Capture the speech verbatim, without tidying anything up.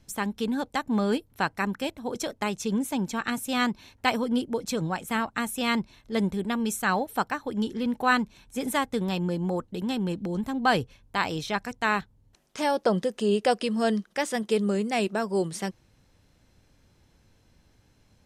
sáng kiến hợp tác mới và cam kết hỗ trợ tài chính dành cho a sê an tại Hội nghị Bộ trưởng Ngoại giao a sê an lần thứ năm mươi sáu và các hội nghị liên quan diễn ra từ ngày mười một đến ngày mười bốn tháng bảy tại Jakarta. Theo Tổng thư ký Cao Kim Huân, các sáng kiến mới này bao gồm sáng